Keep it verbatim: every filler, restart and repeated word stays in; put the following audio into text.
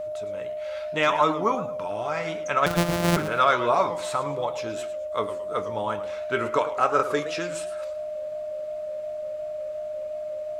to me. Now I will buy, and I and I love some watches of, of mine that have got other features.